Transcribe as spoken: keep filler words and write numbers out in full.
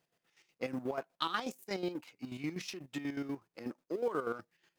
And what I think you should do in order